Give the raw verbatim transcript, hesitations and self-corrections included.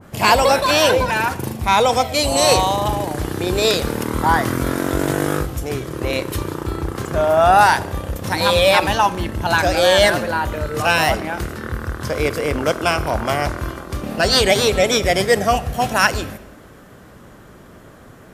ขาลงก็กิ้งขาลงก็กิ้งนี่มีนี่ใช่นี่นี่เธอเธอเอมทำให้เรามีพลังเธอเอมเวลาเดินรอบนี้เธอเอมเธอเอมรสมากหอมมากไหนอีกไหนอีกไหนอีกไหนนี่เป็นห้องห้องพระอีก